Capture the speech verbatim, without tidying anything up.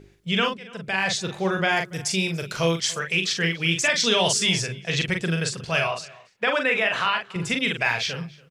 You don't get to bash the quarterback, the team, the coach for eight straight weeks, actually all season, as you picked them to miss the playoffs. Then when they get hot, continue to bash them.